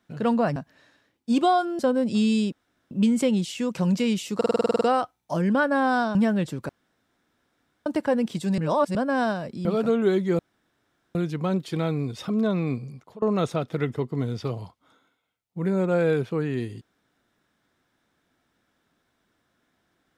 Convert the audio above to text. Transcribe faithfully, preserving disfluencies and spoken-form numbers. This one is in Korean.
그런 거 아니야. 이번 저는 이 민생 이슈, 경제 이슈가 얼마나 영향을 줄까? 선택하는 기준을 얼마나 제가 늘 얘기하지만 지난 삼 년 코로나 사태를 겪으면서 우리나라의 소위